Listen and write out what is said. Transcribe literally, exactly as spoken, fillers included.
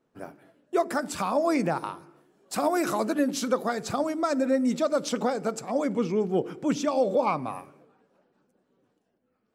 的，要看肠胃的。肠胃好的人吃得快，肠胃慢的人，你叫他吃快，他肠胃不舒服，不消化嘛。